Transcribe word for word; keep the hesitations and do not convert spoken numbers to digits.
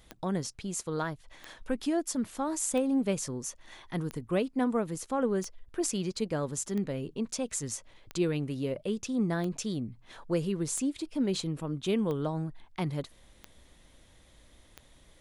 honest, peaceful life, procured some fast-sailing vessels, and with a great number of his followers proceeded to Galveston Bay in Texas during the year eighteen nineteen, where he received a commission from General Long and had